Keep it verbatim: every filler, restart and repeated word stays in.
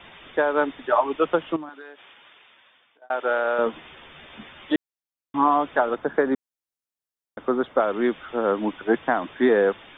کردم که جواب دو تاش اومده در ها که البته خیلی مرکزش بر روی موسیقی کانتریه